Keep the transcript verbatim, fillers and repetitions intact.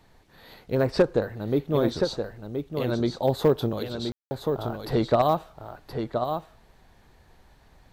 And I sit there and I make noises. And I sit there and I make noises. And I make all sorts of noises. And I make all sorts uh, of noises. Take off, uh, take off.